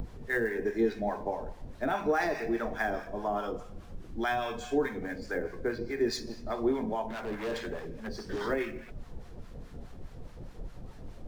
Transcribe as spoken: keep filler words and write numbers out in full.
area that is Mark Park. And I'm glad that we don't have a lot of loud sporting events there, because it is, we were walking out there yesterday, and it's a great